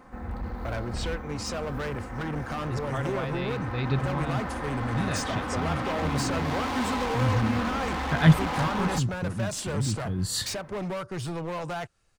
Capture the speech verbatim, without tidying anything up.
But I would certainly celebrate if Freedom Convoy part of why they, they didn't want to like freedom in that stuff. They left all of a sudden workers of the world unite. I think communist manifesto stuff. Except when workers of the world act.